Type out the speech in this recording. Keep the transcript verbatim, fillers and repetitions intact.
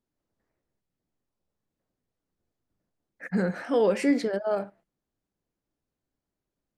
我是觉得。